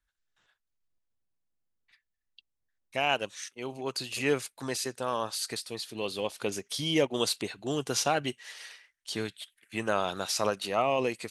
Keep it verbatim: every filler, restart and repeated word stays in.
Cara, eu outro dia comecei a ter umas questões filosóficas aqui, algumas perguntas, sabe? Que eu vi na, na sala de aula e que